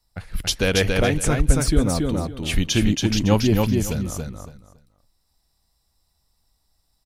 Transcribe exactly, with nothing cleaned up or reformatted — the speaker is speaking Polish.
W czterech krańcach pensjonatu ćwiczyli uczniowie Filzena.